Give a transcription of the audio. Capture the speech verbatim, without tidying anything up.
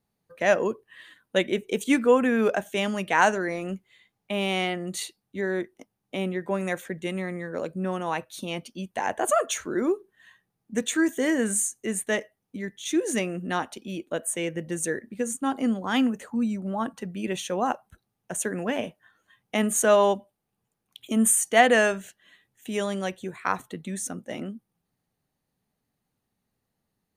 out. Like if, if you go to a family gathering and you're and you're going there for dinner and you're like, no, no, I can't eat that. That's not true. The truth is, is that you're choosing not to eat, let's say, the dessert because it's not in line with who you want to be to show up a certain way. And so instead of feeling like you have to do something,